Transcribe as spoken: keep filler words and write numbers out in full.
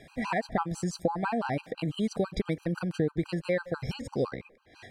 has promises for my life, and He's going to make them come true because they are for His glory.